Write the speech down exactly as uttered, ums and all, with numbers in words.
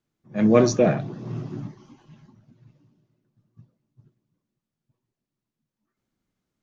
And what is that?